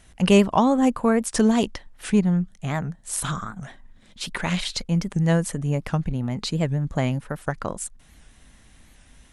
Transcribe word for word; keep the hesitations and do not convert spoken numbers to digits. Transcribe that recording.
and gave all thy chords to light, freedom, and song. She crashed into the notes of the accompaniment she had been playing for Freckles.